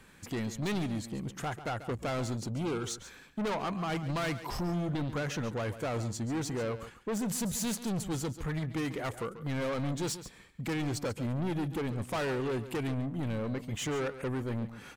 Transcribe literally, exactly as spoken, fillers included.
games, many of these games track back for thousands of years. You know, my my crude impression of life thousands of years ago was that subsistence was a pretty big effort. You know, I mean, just getting the stuff you needed, getting the fire lit, getting, you know, making sure everything